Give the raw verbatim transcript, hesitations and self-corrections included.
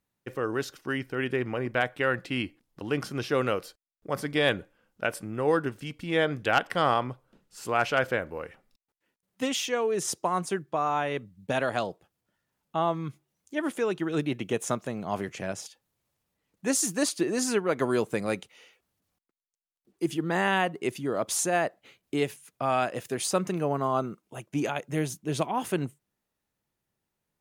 for a risk-free thirty-day money-back guarantee. The link's in the show notes. Once again, that's nordvpn.com slash ifanboy. This show is sponsored by BetterHelp. Um, you ever feel like you really need to get something off your chest? This is this this is a, like a real thing. Like, if you're mad, if you're upset, if uh, if there's something going on, like the uh, there's there's often